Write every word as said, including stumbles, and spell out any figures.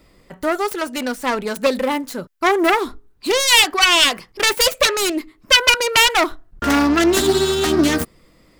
A todos los dinosaurios del rancho. ¡Oh, no! ¡Hiagwag! ¡Resiste, Min! ¡Toma mi mano! Como niños.